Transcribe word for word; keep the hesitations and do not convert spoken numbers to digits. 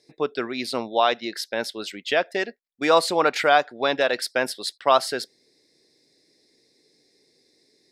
put the reason why the expense was rejected. We also want to track when that expense was processed.